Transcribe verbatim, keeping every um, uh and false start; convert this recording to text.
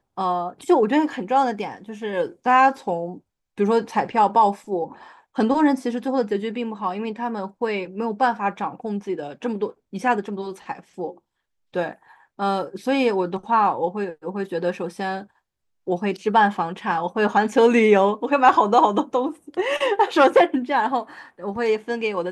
呃，就我觉得很重要的点就是大家从比如说彩票暴富，很多人其实最后的结局并不好，因为他们会没有办法掌控自己的这么多一下子这么多的财富。对，呃，所以我的话，我会我会觉得，首先我会置办房产，我会环球旅游，我会买好多好多东西。首先是这样，然后我会分给我的